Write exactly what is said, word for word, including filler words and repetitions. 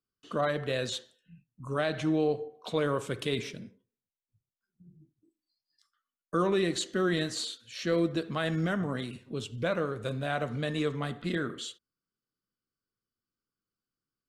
described as gradual clarification. Early experience showed that my memory was better than that of many of my peers.